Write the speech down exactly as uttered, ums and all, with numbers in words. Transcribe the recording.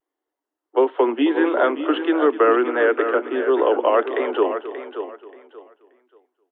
Both von Wiesen and Pushkin were buried near the Cathedral of Archangel.